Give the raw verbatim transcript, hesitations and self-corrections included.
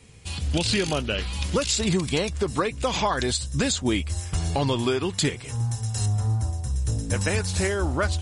We'll see you Monday. Let's see who yanked the brake the hardest this week on the Little Ticket. Advanced Hair Rest